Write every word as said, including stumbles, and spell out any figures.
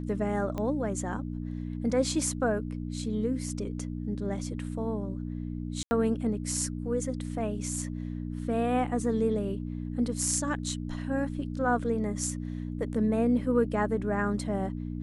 the veil always up, and as she spoke she loosed it and let it fall, showing an exquisite face, fair as a lily, and of such perfect loveliness that the men who were gathered round her